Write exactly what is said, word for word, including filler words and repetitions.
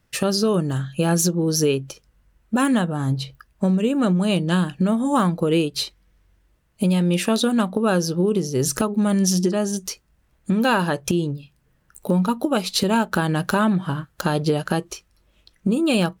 Shwa zoona yazibuuza eti, baana bangye omuri imwe mwena nooho wankora eki? Enyamaishwa zoona ku bazibuurize zikaguma nizigira ziti, ngaaha tinye. Kwonka ku bahikire aha kaana kaamuha kagira kati, ninye